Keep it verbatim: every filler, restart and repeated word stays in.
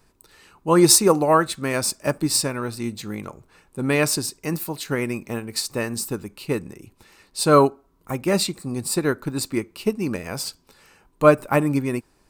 Well, you see a large mass epicenter is the adrenal. The mass is infiltrating and it extends to the kidney. So I guess you can consider, could this be a kidney mass? But I didn't give you any